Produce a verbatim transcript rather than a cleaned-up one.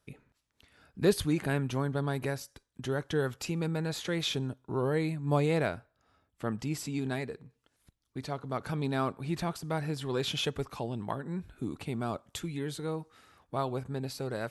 This week I am joined by my guest, Director of Team Administration, Rory Moyeda from D C United. We talk about coming out. He talks about his relationship with Colin Martin, who came out two years ago while with Minnesota F